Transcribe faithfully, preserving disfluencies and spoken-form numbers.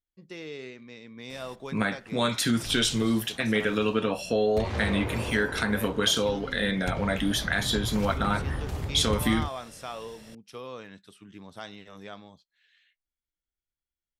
My one tooth just moved and made a little bit of a hole, and you can hear kind of a whistle in, uh, when I do some S's and whatnot. So if you